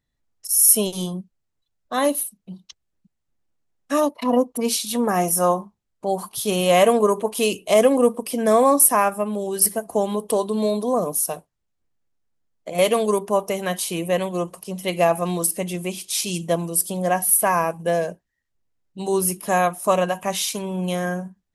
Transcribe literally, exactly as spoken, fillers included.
Sim. Ai, ah, cara, é triste demais, ó. Porque era um grupo que era um grupo que não lançava música como todo mundo lança. Era um grupo alternativo, era um grupo que entregava música divertida, música engraçada, música fora da caixinha.